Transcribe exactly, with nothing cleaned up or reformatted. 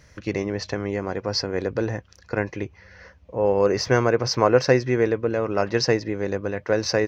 की रेंज में इस टाइम ये हमारे पास अवेलेबल है करंटली। और इसमें हमारे पास स्मॉलर साइज़ भी अवेलेबल है और लार्जर साइज़ भी अवेलेबल है। Twelve size